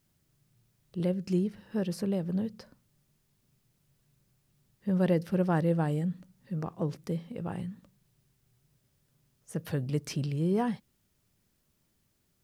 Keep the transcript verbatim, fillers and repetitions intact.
Levd liv høres så levende ut. Hun var redd for å være i veien. Hun var alltid i veien. Selvfølgelig tilgir jeg.